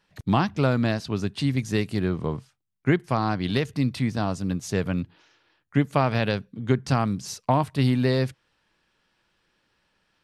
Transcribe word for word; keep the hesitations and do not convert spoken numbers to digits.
Mike Lomas was the chief executive of Group five. He left in two thousand seven. Group five had a good time after he left.